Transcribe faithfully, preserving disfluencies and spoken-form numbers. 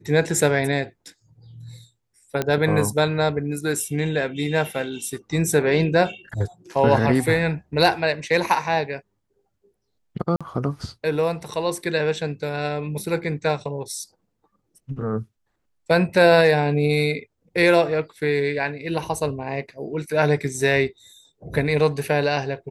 ستينات لسبعينات. فده اه، بالنسبة لنا، بالنسبة للسنين اللي قبلينا، فالستين سبعين ده كانت هو غريبة. حرفيا لا ما- مش هيلحق حاجة. اه خلاص. اللي هو انت خلاص كده يا باشا، انت مصيرك انتهى خلاص. آه. فانت يعني ايه رأيك في، يعني ايه اللي حصل معاك، او قلت لأهلك ازاي، وكان ايه رد فعل اهلك